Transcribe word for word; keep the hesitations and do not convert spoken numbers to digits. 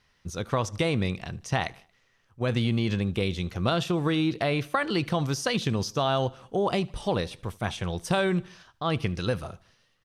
across gaming and tech. Whether you need an engaging commercial read, a friendly conversational style, or a polished professional tone, I can deliver.